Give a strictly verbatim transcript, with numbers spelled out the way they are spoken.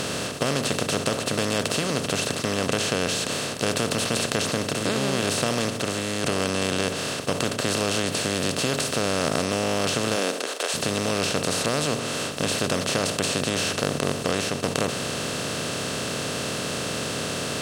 памяти, которые так у тебя не активны, потому что ты к ним не обращаешься. Да, это в этом смысле, конечно, интервью или самоинтервьюирование, или попытка изложить в виде текста, оно оживляет их. То есть ты не можешь это сразу, но если там час посидишь, как бы еще попробуй.